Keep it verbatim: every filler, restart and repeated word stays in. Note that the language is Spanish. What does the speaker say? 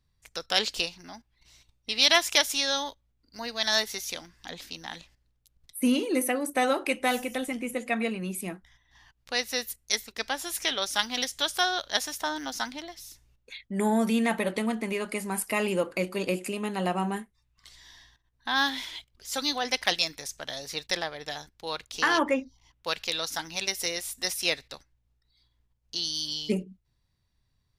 Total que, ¿no? Y vieras que ha sido muy buena decisión al final. ¿Sí? ¿Les ha gustado? ¿Qué tal? ¿Qué tal sentiste el cambio al inicio? Pues es, es- lo que pasa es que Los Ángeles, ¿tú has estado, has estado en Los Ángeles? No, Dina, pero tengo entendido que es más cálido el, cl- el clima en Alabama. Ah, son igual de calientes, para decirte la verdad, Ah, porque, ok. porque Los Ángeles es desierto y, Sí.